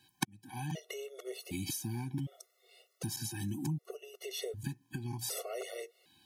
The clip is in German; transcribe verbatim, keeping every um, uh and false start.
Mit all dem möchte ich sagen, dass es eine unpolitische Wettbewerbsfreiheit